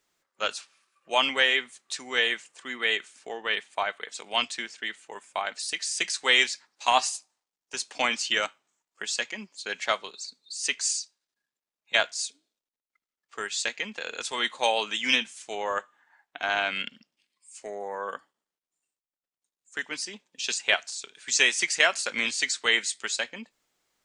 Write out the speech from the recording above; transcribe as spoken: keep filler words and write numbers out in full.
That's one wave, two wave, three wave, four wave, five wave. So one, two, three, four, five, six, six waves past this point here per second. So they travel six hertz per second. That's what we call the unit for um, for frequency. It's just hertz. So if we say six hertz, that means six waves per second.